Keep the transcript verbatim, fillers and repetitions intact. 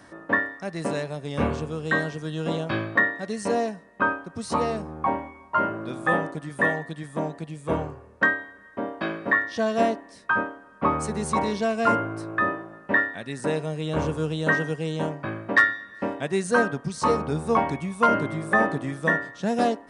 Un désert, un rien, je veux rien, je veux du rien. Un désert de poussière, de vent, que du vent, que du vent, que du vent. J'arrête, c'est décidé, j'arrête. Un désert, un rien, je veux rien, je veux rien. Un désert de poussière, de vent, que du vent, que du vent, que du vent. J'arrête,